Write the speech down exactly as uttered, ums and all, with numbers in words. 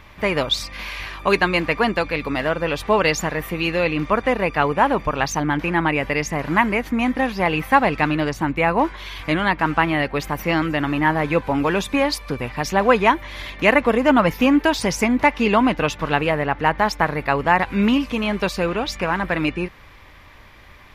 Hoy también te cuento que el Comedor de los Pobres ha recibido el importe recaudado por la salmantina María Teresa Hernández mientras realizaba el Camino de Santiago en una campaña de ecuestación denominada Yo pongo los pies, tú dejas la huella, y ha recorrido novecientos sesenta kilómetros por la Vía de la Plata hasta recaudar mil quinientos euros que van a permitir